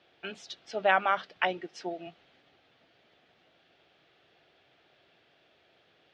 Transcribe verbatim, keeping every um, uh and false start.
zur Wehrmacht eingezogen.